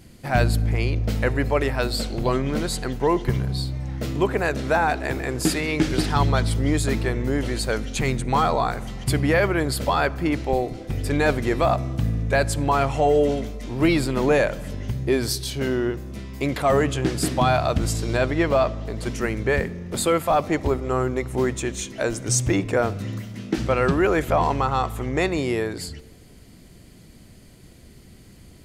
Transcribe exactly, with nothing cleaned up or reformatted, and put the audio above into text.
Has pain, everybody has loneliness and brokenness. Looking at that and, and seeing just how much music and movies have changed my life, to be able to inspire people to never give up, that's my whole reason to live, is to encourage and inspire others to never give up and to dream big. So far people have known Nick Vujicic as the speaker, but I really felt on my heart for many years